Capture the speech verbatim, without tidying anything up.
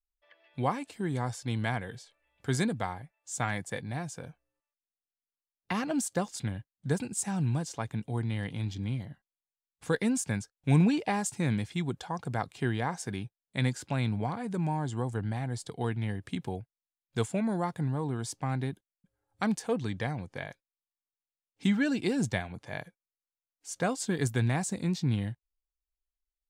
Why Curiosity Matters, presented by Science at NASA. Adam Steltzner doesn't sound much like an ordinary engineer. For instance, when we asked him if he would talk about curiosity and explain why the Mars rover matters to ordinary people, the former rock and roller responded, "I'm totally down with that." He really is down with that. Steltzner is the NASA engineer